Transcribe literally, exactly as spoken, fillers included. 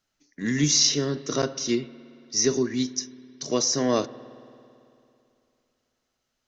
Lucien Drapier, zéro huit, trois cents à